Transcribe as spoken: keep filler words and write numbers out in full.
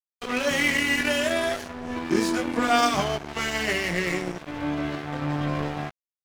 lady is the proud man.